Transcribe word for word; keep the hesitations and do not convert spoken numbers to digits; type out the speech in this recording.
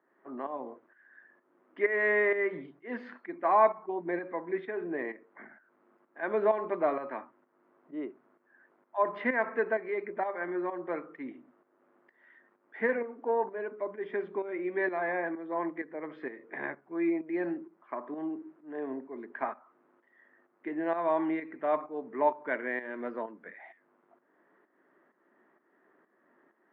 Now कि इस किताब को मेरे पब्लिशर्स ने अमेज़ॉन पर डाला था जी, और छः हफ्ते तक ये किताब अमेज़ॉन पर थी। फिर उनको, मेरे पब्लिशर्स को ईमेल आया अमेज़ॉन की तरफ से, कोई इंडियन खातून ने उनको लिखा कि जनाब हम ये किताब को ब्लॉक कर रहे हैं अमेज़ॉन पे।